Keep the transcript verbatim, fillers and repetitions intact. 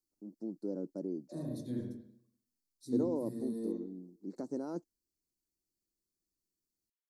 un punto era il pareggio. Eh, certo. Sì, Però appunto eh... il catenaccio